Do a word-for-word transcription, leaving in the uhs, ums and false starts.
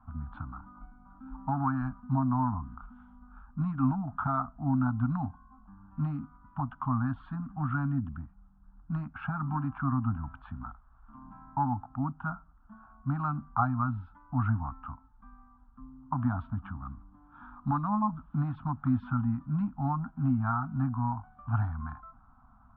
Ovo je monolog. Ni luka u na dnu, ni Podkolesin u ženidbi, ni Šerbulić u Rodoljupcima. Ovog puta Milan Ajvaz u životu. Objasnit ću vam. Monolog nismo pisali ni on ni ja, nego vreme.